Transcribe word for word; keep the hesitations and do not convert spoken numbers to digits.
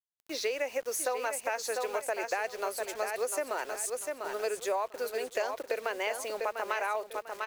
Ligeira redução nas taxas de mortalidade nas últimas duas semanas. O número de óbitos, no entanto, permanece em um patamar alto.